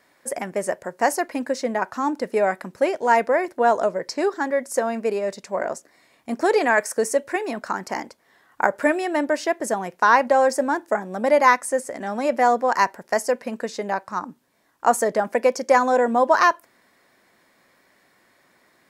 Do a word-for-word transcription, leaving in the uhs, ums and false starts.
And visit Professor Pincushion dot com to view our complete library with well over two hundred sewing video tutorials, including our exclusive premium content. Our premium membership is only five dollars a month for unlimited access and only available at Professor Pincushion dot com. Also, don't forget to download our mobile app.